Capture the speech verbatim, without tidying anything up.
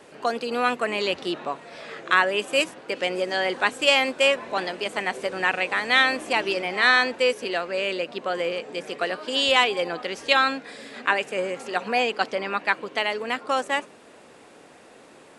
Continúan con el equipo. A veces, dependiendo del paciente, cuando empiezan a hacer una reganancia, vienen antes y lo ve el equipo de, de psicología y de nutrición. A veces los médicos tenemos que ajustar algunas cosas.